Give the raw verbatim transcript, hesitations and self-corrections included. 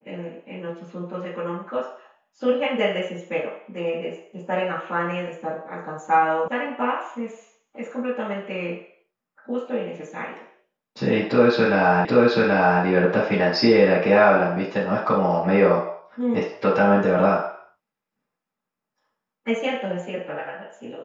en, en los asuntos económicos surgen del desespero, de, de- de estar en afanes, de estar alcanzado. Estar en paz es, es completamente justo y necesario. Sí, todo eso de la, todo eso de la libertad financiera que hablan, ¿viste? No es como medio, Mm, es totalmente verdad. Es cierto, es cierto, la verdad, sí, lo,